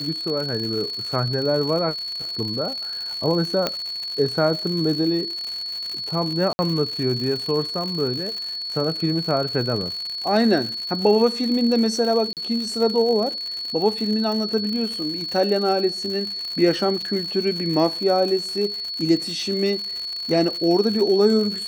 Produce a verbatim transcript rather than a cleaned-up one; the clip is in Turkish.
örgüsü var. Hani böyle sahneler var aklımda. Ama mesela Esaretin Bedeli tam ne anlatıyor diye sorsam böyle sana filmi tarif edemem. Aynen. Ha, Baba filminde mesela bak ikinci sırada o var. Baba filmini anlatabiliyorsun. Bir İtalyan ailesinin bir yaşam kültürü, bir mafya ailesi, iletişimi. Yani orada bir olay örgüsü